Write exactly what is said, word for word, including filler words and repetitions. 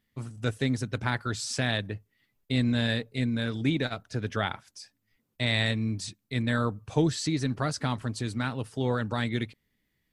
of the things that the Packers said in the in the lead up to the draft. And in their postseason press conferences, Matt LaFleur and Brian Gutekunst